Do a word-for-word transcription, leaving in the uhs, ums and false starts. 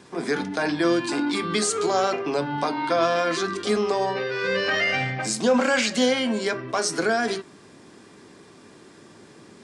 В вертолете и бесплатно покажет кино. С днем рождения поздравить